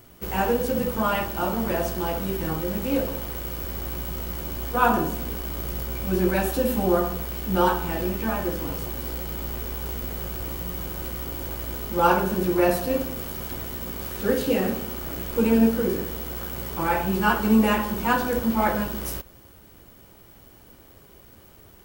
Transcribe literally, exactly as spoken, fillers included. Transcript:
Evidence of the crime of arrest might be found in the vehicle. Robinson was arrested for not having a driver's license. Robinson's arrested, search him, put him in the cruiser. All right, he's not getting back to the passenger compartment.